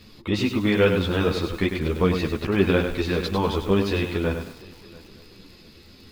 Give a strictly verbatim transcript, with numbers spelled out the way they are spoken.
kui isikupiirialdus on edastatud kõikidele politseipatrullidele, kes lisaks noorsoopolitseinikele